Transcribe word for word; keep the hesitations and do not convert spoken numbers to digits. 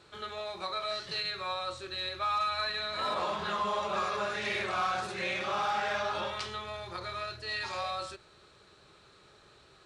नमो भगवते वासुदेवाय ओम नमो भगवते वासुदेवाय ओम नमो भगवते वासु